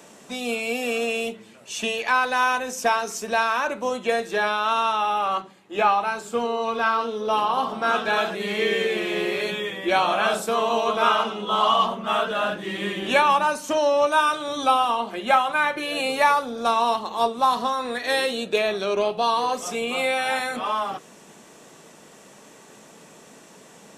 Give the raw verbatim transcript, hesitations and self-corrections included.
Şiələr, səslər bu gecə, Ya Rasulallah mədədi, Ya Rasulallah mədədi, Ya Rasulallah, Ya Nebiyallah, Allah'ın ey dilrubası.